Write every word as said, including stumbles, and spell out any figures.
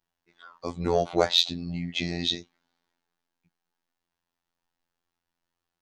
of northwestern New Jersey.